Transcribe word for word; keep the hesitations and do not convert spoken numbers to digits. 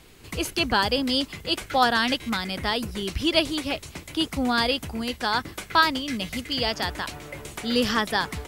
इसके बारे में एक पौराणिक मान्यता ये भी रही है कि कुंवारे कुएं का पानी नहीं पिया जाता, लिहाजा